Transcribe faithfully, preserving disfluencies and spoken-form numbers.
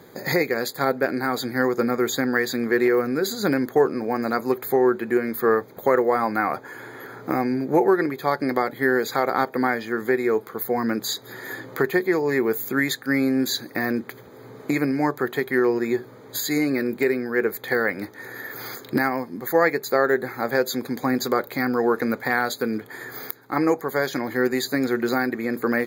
Hey guys, Todd Bettenhausen here with another sim racing video, and this is an important one that I've looked forward to doing for quite a while now. Um, what we're going to be talking about here is how to optimize your video performance, particularly with three screens, and even more particularly seeing and getting rid of tearing. Now, before I get started, I've had some complaints about camera work in the past, and I'm no professional here. These things are designed to be informational